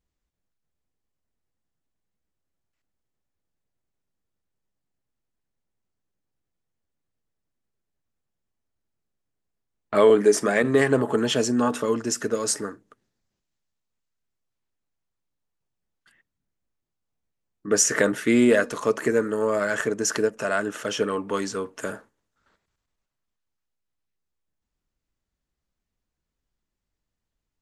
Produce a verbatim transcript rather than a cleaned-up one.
اول ديسك، مع ان احنا ما كناش عايزين نقعد في اول ديسك ده اصلا. بس كان في اعتقاد كده ان هو اخر ديسك ده بتاع العيال الفاشله والبايظه وبتاع.